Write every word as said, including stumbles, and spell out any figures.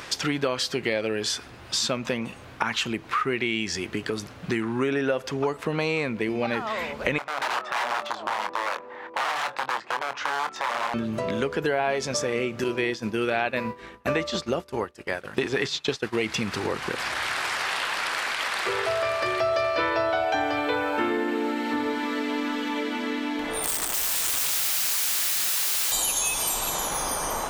Three dogs together is something actually pretty easy because they really love to work for me and they want it any look at their eyes and say, hey, do this and do that, and, and they just love to work together. It's, it's just a great team to work with.